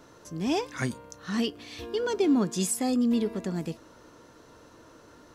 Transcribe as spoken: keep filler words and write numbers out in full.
ですね。はい、はい、今でも実際に見ることができ